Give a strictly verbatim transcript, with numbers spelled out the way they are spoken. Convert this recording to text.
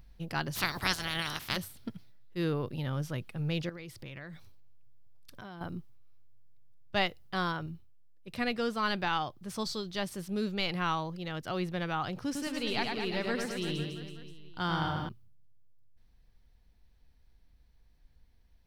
got a certain president in office who, you know, is like a major race baiter. Um, but um, it kind of goes on about the social justice movement and how, you know, it's always been about inclusivity, equity, diversity. Um,